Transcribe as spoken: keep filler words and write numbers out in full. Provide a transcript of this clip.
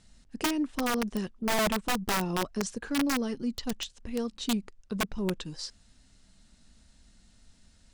Again followed that wonderful bow as the colonel lightly touched the pale cheek of the poetess.